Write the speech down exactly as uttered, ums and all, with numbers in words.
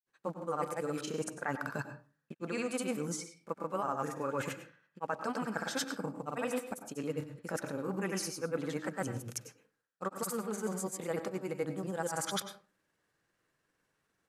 побаловать сокровища из красника. Юлия удивилась, побаловалась больше. Но потом мы как шишка побаловались в постели, из которой выбрались себе ближе к одиннадцати. Руслан вызвался приготовить для Бедуни роскошь.